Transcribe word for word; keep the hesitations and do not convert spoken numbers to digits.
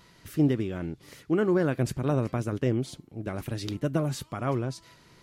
Fin de Vigan, una novel·la que ens parla del pas del temps, de la fragilitat de les paraules